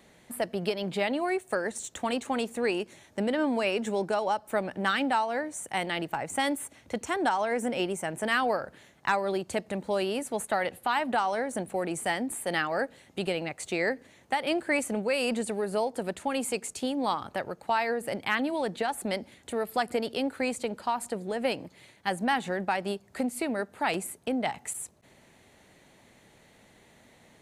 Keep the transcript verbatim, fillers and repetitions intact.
That beginning January first, twenty twenty-three, the minimum wage will go up from nine dollars and ninety-five cents to ten dollars and eighty cents an hour. Hourly tipped employees will start at five dollars and forty cents an hour beginning next year. That increase in wage is a result of a twenty sixteen law that requires an annual adjustment to reflect any increase in cost of living, as measured by the Consumer Price Index.